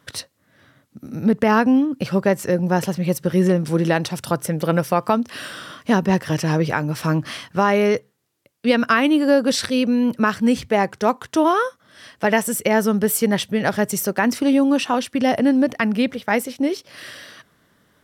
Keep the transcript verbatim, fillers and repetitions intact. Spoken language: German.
mit Bergen. Ich gucke jetzt irgendwas, lass mich jetzt berieseln, wo die Landschaft trotzdem drin vorkommt. Ja, Bergretter habe ich angefangen, weil wir haben einige geschrieben, mach nicht Bergdoktor, weil das ist eher so ein bisschen, da spielen auch jetzt nicht so ganz viele junge SchauspielerInnen mit, angeblich, weiß ich nicht.